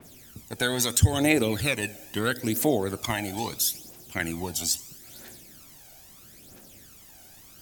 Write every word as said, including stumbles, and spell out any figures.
that there was a tornado headed directly for the Piney Woods. Piney Woods was